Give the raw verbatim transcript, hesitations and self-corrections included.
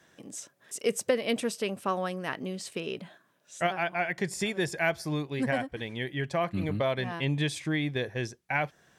It's been interesting following that news feed. So. I, I could see this absolutely happening. You're, you're talking mm-hmm. about an yeah. industry that has absolutely